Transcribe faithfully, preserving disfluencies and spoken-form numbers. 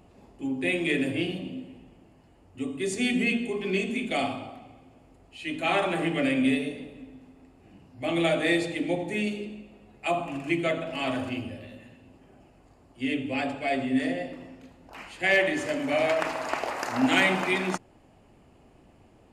टूटेंगे नहीं जो किसी भी कूटनीति का शिकार नहीं बनेंगे। बांग्लादेश की मुक्ति अब निकट आ रही है। ये वाजपेयी जी ने छह दिसंबर उन्नीस